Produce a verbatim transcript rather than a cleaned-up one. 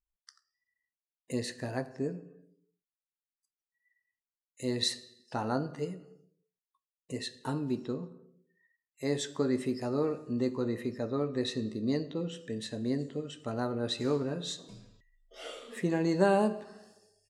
es carácter, es talante, es ámbito, es codificador, decodificador de sentimientos, pensamientos, palabras y obras. Finalidad